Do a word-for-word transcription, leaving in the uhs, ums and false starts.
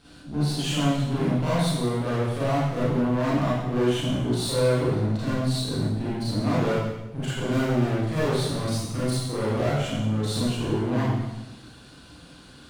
This is shown to be impossible by the fact that when one operation of this sort is intense, it impedes another, which could never be the case unless the principle of action were essentially one.